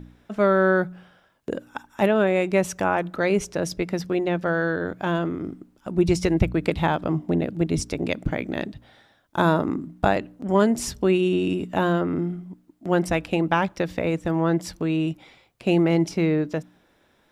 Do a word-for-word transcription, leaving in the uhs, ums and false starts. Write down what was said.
Never, I don't know, I guess God graced us because we never, um, we just didn't think we could have them. We, we just didn't get pregnant. Um, but once we, um, once I came back to faith and once we came into the